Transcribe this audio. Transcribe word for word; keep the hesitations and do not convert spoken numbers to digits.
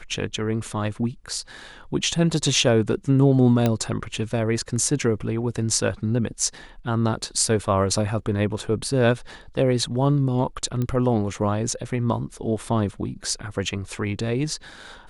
temperature during five weeks, which tended to show that the normal male temperature varies considerably within certain limits, and that, so far as I have been able to observe, there is one marked and prolonged rise every month or five weeks, averaging three days,